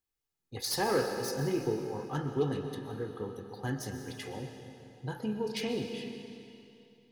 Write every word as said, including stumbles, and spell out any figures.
If Sarah is unable or unwilling to undergo the cleansing ritual, nothing will change.